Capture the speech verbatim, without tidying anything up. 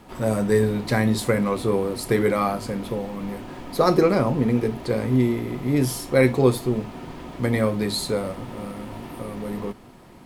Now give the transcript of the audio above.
Uh, there's a Chinese friend also stay with us and so on. Yeah. So until now, meaning that uh, he, he is very close to many of these uh, uh,